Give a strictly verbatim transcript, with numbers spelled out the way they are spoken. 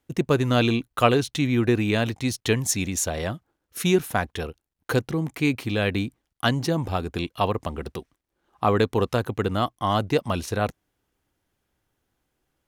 രണ്ടായിരത്തി പതിനാലിൽ കളേഴ്സ് ടിവിയുടെ reality stunt സീരീസായ fear factor Khatron K khiladi അഞ്ചാം ഭാഗത്തിൽ അവർ പങ്കെടുത്തു, അവിടെ പുറത്താക്കപ്പെടുന്ന ആദ്യ മത്സരാർത്ഥിയായി.